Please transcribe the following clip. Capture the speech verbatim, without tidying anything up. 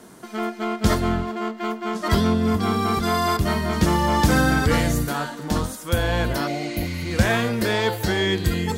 Questa atmosfera mi rende felice.